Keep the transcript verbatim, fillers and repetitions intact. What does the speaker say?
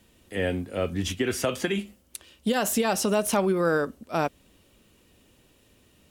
And uh, did you get a subsidy? Yes, yeah. So that's how we were uh,